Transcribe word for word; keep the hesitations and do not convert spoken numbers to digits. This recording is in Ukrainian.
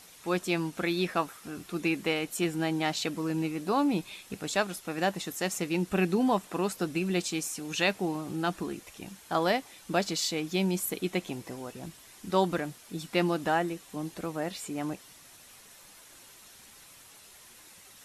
Потім приїхав туди, де ці знання ще були невідомі, і почав розповідати, що це все він придумав, просто дивлячись у ЖЕКу на плитки. Але, бачиш, є місце і таким теоріям. Добре, йдемо далі контроверсіями.